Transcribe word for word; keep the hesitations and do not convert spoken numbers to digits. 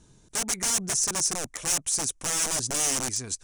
Bobby Gobb, the citizen, claps his paw on his knee and he says,